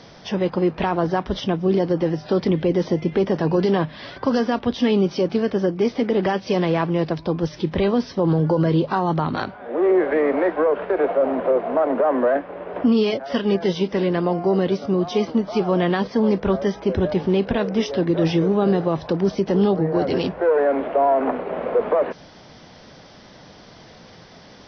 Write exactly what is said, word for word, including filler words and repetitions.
Човекови права започна во илјада деветстотини педесет и пета година, кога започна иницијативата за десегрегација на јавниот автобуски превоз во Монгомери, Алабама. Ние, црните жители на Монгомери, сме учесници во ненасилни протести против неправди што ги доживуваме во автобусите многу години.